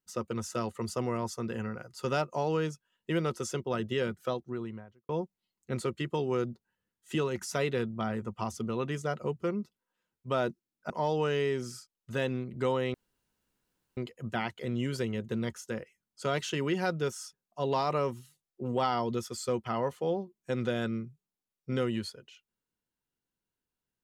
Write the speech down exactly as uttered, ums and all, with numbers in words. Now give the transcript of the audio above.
up in a cell from somewhere else on the internet. So that always, even though it's a simple idea, it felt really magical. And so people would feel excited by the possibilities that opened, but always then going back and using it the next day. So actually we had this, a lot of, wow, this is so powerful, and then no usage.